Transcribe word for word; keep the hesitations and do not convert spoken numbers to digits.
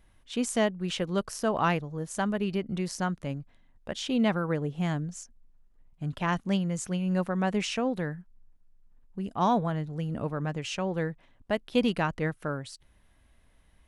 She said we should look so idle if somebody didn't do something, but she never really hems. And Kathleen is leaning over Mother's shoulder. We all wanted to lean over Mother's shoulder, but Kitty got there first.